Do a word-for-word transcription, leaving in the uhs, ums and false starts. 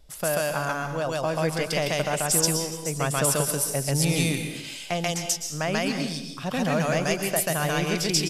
for, um, well, well, over, over a decade, decade, but I still see myself as, as new. And, and maybe, I don't, I don't know, maybe, maybe it's that naivety